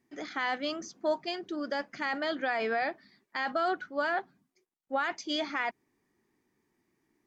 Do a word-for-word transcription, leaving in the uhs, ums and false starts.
having spoken to the camel driver about what, what he had